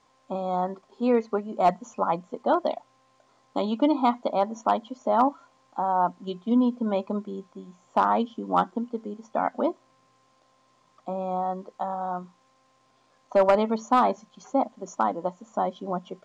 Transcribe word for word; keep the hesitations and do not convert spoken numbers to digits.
And here's where you add the slides that go there. Now you're going to have to add the slides yourself. Uh, you do need to make them be the size you want them to be to start with. And um, so whatever size that you set for the slider, that's the size you want your